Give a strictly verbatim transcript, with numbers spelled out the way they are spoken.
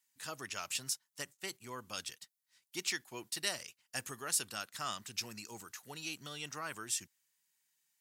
coverage options that fit your budget. Get your quote today at Progressive dot com to join the over twenty-eight million drivers who